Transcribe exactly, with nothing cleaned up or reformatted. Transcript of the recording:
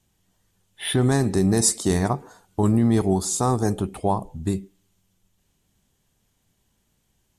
Chemin des Nesquières au numéro cent vingt-trois B